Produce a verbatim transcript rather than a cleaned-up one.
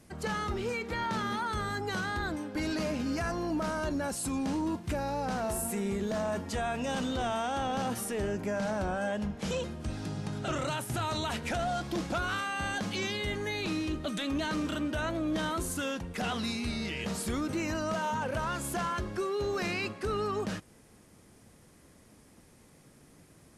Macam hidangan, pilih yang mana suka. Sila janganlah segan. Rasalah ketupat ini dengan rendangnya sekali. Sudilah rasa kueku.